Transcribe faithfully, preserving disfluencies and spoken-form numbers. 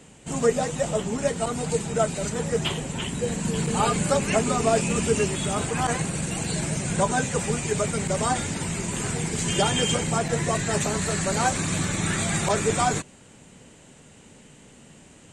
तो भैया के अधूरे कामों को पूरा करने के लिए आप सब खंडवावासियों से मेरी प्रार्थना है, कमल के फूल के बटन दबाएं, ज्ञानेश्वर पाटिल को अपना सांसद बनाएं और विकास